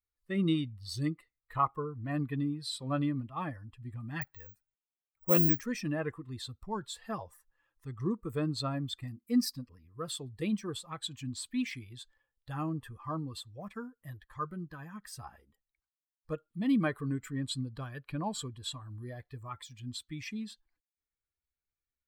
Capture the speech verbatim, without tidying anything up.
They need zinc, copper, manganese, selenium, and iron to become active. When nutrition adequately supports health, the group of enzymes can instantly wrestle dangerous oxygen species down to harmless water and carbon dioxide. But many micronutrients in the diet can also disarm reactive oxygen species.